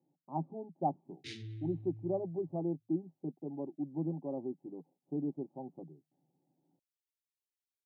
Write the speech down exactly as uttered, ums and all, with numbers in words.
আসন চারশো উনিশশো চুরানব্বই সালের তেইশ সেপ্টেম্বর উদ্বোধন করা হয়েছিল সে দেশের সংসদে।